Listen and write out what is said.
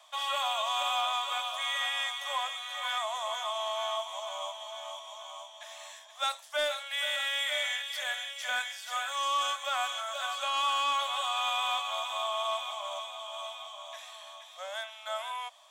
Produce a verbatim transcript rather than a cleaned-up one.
واغفر لي تلك الذنوب العظام فإنه